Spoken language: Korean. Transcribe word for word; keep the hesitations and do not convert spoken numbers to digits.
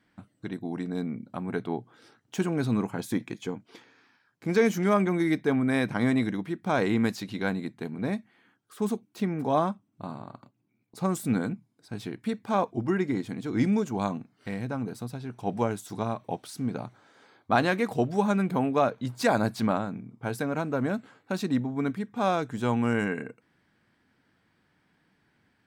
그리고 우리는 아무래도 최종 예선으로 갈 수 있겠죠. 굉장히 중요한 경기이기 때문에 당연히 그리고 피파 A매치 기간이기 때문에 소속팀과 아, 선수는 사실 피파 오블리게이션이죠. 의무조항에 해당돼서 사실 거부할 수가 없습니다. 만약에 거부하는 경우가 있지 않았지만 발생을 한다면 사실 이 부분은 피파 규정을